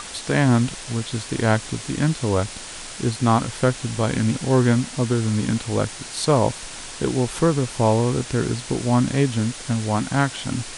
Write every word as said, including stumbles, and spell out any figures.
stand, which is the act of the intellect, is not affected by any organ other than the intellect itself, it will further follow that there is but one agent and one action,